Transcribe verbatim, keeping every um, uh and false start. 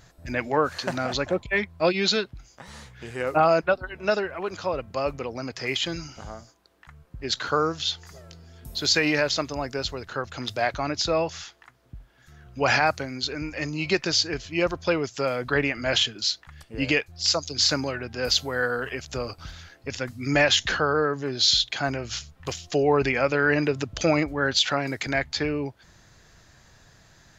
and it worked. And I was like, okay, I'll use it. Yep. Uh, another, another, I wouldn't call it a bug, but a limitation uh-huh. is curves. So say you have something like this where the curve comes back on itself. What happens, and, and you get this, if you ever play with uh, gradient meshes, yeah. you get something similar to this where if the, if the mesh curve is kind of before the other end of the point where it's trying to connect to,